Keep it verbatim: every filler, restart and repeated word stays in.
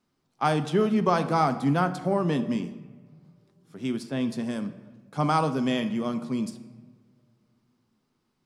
I adjure you by God, do not torment me. For he was saying to him, come out of the man, you unclean spirit.